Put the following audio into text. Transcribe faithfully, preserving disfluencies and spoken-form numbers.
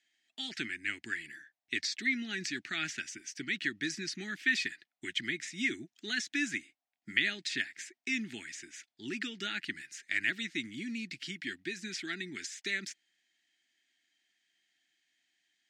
Ultimate no-brainer. It streamlines your processes to make your business more efficient, which makes you less busy. Mail checks, invoices, legal documents, and everything you need to keep your business running with Stamps.